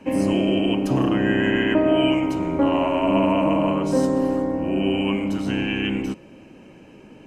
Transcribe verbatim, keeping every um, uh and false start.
so trüb und nass und sind